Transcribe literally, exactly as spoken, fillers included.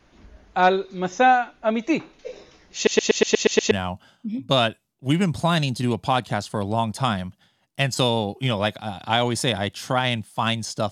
על מסע אמיתי. Now, but we've been planning to do a podcast for a long time. And so, you know, like I, I always say, I try and find stuff